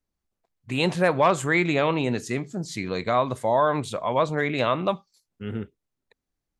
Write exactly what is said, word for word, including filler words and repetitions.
the internet was really only in its infancy. Like all the forums, I wasn't really on them. Mm-hmm.